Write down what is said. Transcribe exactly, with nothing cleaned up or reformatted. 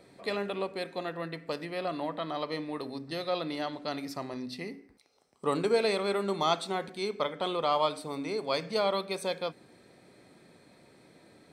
క్యాలెండర్లో పేర్కొన్నటువంటి పదివేల నూట నలభై మూడు ఉద్యోగాల నియామకానికి సంబంధించి రెండు వేల ఇరవై రెండు మార్చి నాటికి ప్రకటనలు రావాల్సి ఉంది. వైద్య ఆరోగ్య శాఖ